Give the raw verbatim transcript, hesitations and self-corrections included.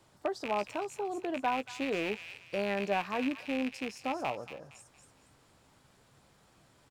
First of all, tell us a little bit about you and uh, how you came to start all of this.